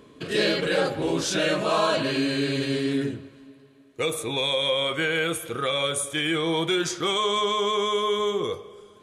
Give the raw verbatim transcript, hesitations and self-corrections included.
В дебрях бушевали, ко славе страстью дыша,